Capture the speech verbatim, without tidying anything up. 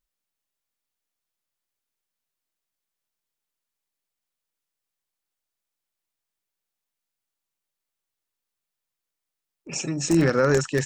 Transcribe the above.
Sí, sí, ¿verdad? Es que